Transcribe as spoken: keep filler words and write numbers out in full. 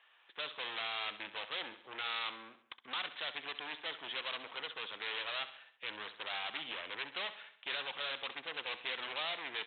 Estás con la Bidofen, una marcha cicloturista exclusiva para mujeres con salida y llegada en nuestra villa. El evento quiere acoger a deportistas de cualquier lugar y de